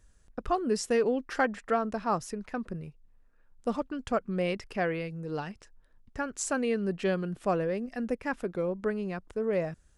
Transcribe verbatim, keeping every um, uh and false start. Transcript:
Upon this they all trudged round the house in company, the Hottentot maid carrying the light, Tant Sunny and the German following, and the Kaffir girl bringing up the rear.